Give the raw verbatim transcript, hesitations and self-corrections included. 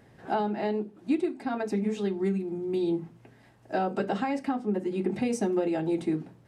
Um, and YouTube comments are usually really mean. Uh, but the highest compliment that you can pay somebody on YouTube